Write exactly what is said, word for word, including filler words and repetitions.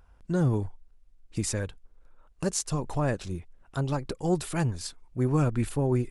"No," he said. "Let's talk quietly, and like the old friends we were before we